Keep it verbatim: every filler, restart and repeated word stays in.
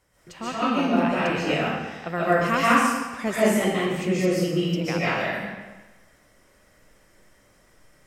Talking about the idea of our, of our past, present, and future as we weave together.